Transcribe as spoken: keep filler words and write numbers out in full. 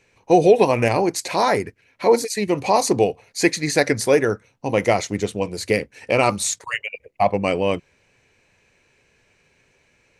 Oh, hold on now. It's tied. How is this even possible? sixty seconds later, oh my gosh, we just won this game. And I'm screaming at the top of my lungs.